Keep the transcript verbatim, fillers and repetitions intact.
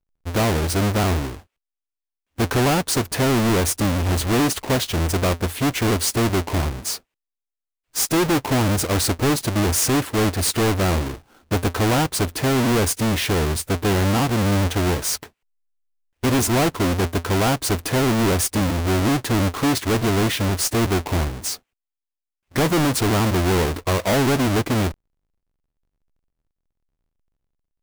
dollars in value. The collapse of Terra U S D has raised questions about the future of stablecoins. Stablecoins are supposed to be a safe way to store value, but the collapse of Terra U S D shows that they are not immune to risk. It is likely that the collapse of Terra U S D will lead to increased regulation of stablecoins. Governments around the world are already looking at